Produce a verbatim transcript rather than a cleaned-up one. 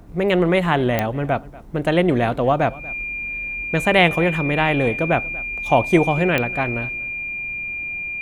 ไม่งั้นมันไม่ทันแล้วมันแบบมันจะเล่นอยู่แล้วแต่ว่าแบบนักแสดงเขายังทำไม่ได้เลยก็แบบขอคิวเขาให้หน่อยละกันนะ